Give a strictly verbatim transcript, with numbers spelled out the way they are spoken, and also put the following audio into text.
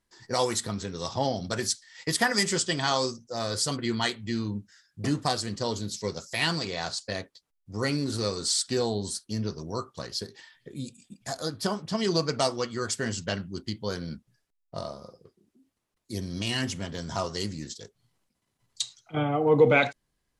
it always comes into the home. But it's it's kind of interesting how uh, somebody who might do do positive intelligence for the family aspect brings those skills into the workplace. Uh, tell, tell me a little bit about what your experience has been with people in uh, in management and how they've used it. Uh, we'll go back